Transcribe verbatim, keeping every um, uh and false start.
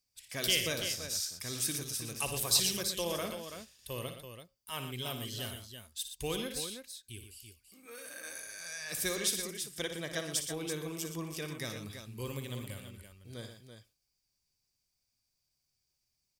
Καλησπέρα σας. Καλώς ήρθατε στον Netflix. Αποφασίζουμε τώρα, τώρα, τώρα αν μιλάμε για spoilers ή όχι. Ε, θεωρείς ότι πρέπει να κάνουμε spoiler? Εγώ νομίζω ότι μπορούμε και να μην κάνουμε. Μπορούμε και να μην κάνουμε. Ναι, ναι.